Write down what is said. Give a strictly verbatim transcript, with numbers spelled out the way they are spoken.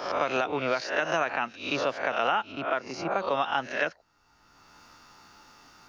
per la Universitat d'Alacant I S O F Català i participa com a entitat